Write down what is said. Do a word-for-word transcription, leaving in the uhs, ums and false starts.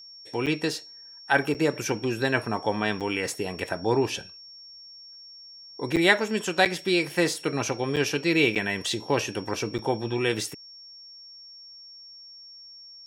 πολίτες, αρκετοί από τους οποίους δεν έχουν ακόμα εμβολιαστεί, αν και θα μπορούσαν. Ο Κυριάκος Μητσοτάκης πήγε χθες στο νοσοκομείο Σωτηρία για να εμψυχώσει το προσωπικό που δουλεύει στη